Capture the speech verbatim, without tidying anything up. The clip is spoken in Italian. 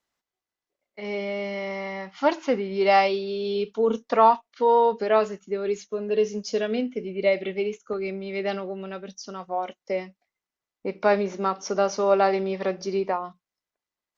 Eh, forse ti direi purtroppo, però se ti devo rispondere sinceramente, ti direi preferisco che mi vedano come una persona forte e poi mi smazzo da sola le mie fragilità.